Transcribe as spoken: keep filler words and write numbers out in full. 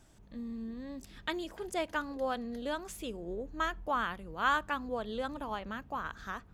อืมอันนี้คุณเจกังวลเรื่องสิวมากกว่าหรือว่ากังวลเรื่องรอยมากกว่าคะ